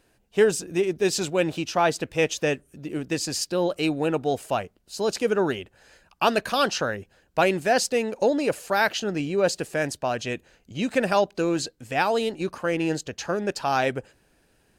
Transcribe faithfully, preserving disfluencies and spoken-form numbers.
Here's this is when he tries to pitch that this is still a winnable fight. So let's give it a read. On the contrary, by investing only a fraction of the U S defense budget, you can help those valiant Ukrainians to turn the tide